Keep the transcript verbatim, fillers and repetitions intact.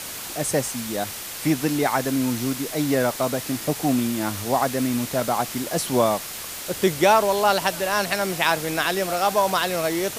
أساسية في ظل عدم وجود أي رقابة حكومية وعدم متابعة الأسواق. التجار والله لحد الآن احنا مش عارفين عليهم رقابة وما عليهم غيط.